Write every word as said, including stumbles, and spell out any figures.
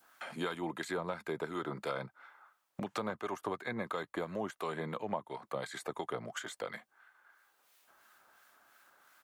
ja julkisia lähteitä hyödyntäen, mutta ne perustuvat ennen kaikkea muistoihin omakohtaisista kokemuksistani.